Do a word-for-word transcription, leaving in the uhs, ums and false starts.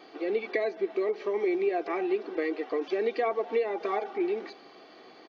यानी कि cash withdrawal from any Aadhaar link bank account, यानी कि आप अपने आधार लिंक